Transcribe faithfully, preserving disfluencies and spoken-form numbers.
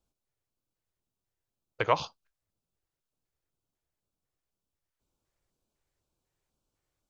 D'accord?